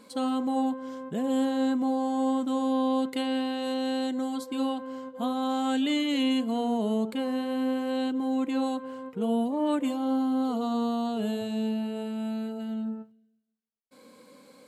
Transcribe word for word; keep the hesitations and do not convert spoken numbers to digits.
amó, de modo que nos dio al Hijo que murió, gloria a Él.